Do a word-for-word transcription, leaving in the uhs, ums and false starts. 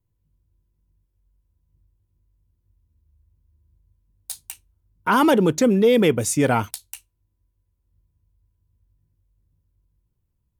Ahmad mutum ne mai basira.